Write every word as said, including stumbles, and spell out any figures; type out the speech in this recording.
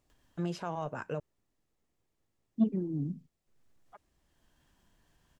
ไม่ชอบอะเราอืม